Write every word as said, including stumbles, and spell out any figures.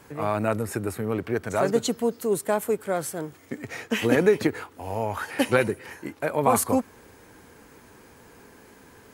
A nadam se da smo imali prijatan razgovor. Sljedeći put uz kafu i krosan. Sljedeći? Oh, gledaj. Ovako.